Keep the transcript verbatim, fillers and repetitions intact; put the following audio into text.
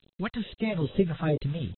What does scandal signify to me?